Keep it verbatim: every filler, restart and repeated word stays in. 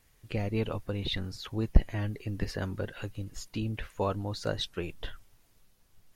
Carrier operations with and in December again steamed Formosa Strait.